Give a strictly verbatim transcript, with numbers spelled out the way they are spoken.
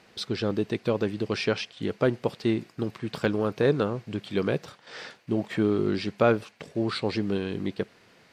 parce que j'ai un détecteur d'avis de recherche qui n'a pas une portée non plus très lointaine, hein, deux kilomètres. Donc euh, j'ai pas trop changé mes, mes capacités.